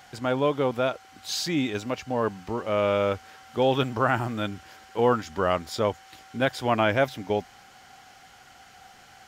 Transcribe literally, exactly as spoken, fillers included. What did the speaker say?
Is my logo, that C is much more br uh, golden brown than orange brown. So next one, I have some gold.